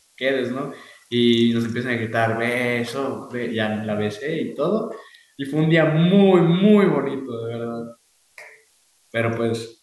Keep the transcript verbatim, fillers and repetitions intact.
quedes, ¿no? Y nos empiezan a gritar, beso, be-". Ya la besé y todo. Y fue un día muy, muy bonito, de verdad. Pero pues